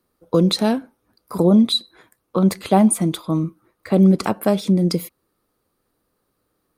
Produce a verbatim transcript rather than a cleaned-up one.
Unter-, Grund- und Kleinzentrum können mit abweichenden Definitionen